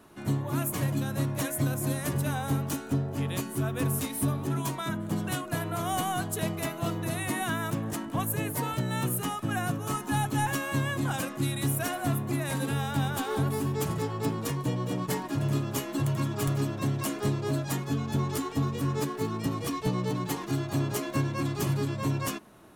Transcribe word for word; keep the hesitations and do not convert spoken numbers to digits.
Huasteca, ¿de qué estás hecha? Quieren saber si son bruma de una noche que gotea, o si son la sombra aguda de martirizadas piedras.